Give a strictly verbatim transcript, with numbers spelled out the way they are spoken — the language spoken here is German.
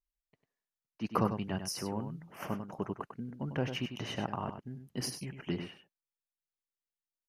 Die Kombination von Produkten unterschiedlicher Arten ist üblich.